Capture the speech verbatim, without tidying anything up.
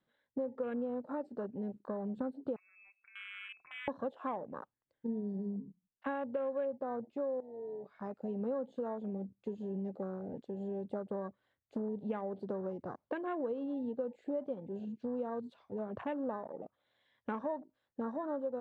那个捏筷子的那个，我们上次点薄荷草嘛，嗯，它的味道就还可以，没有吃到什么就是那个就是叫做猪腰子的味道。但它唯一一个缺点就是猪腰子炒有点太老了。然后然后呢，这个